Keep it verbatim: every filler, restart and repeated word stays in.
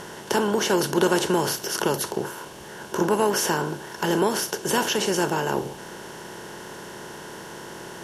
Tam musiał zbudować most z klocków. Próbował sam, ale most zawsze się zawalał.